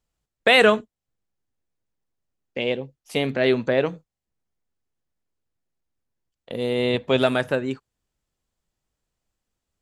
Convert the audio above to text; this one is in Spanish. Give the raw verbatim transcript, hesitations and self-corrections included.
Pero, pero, siempre hay un pero. Eh, pues la maestra dijo,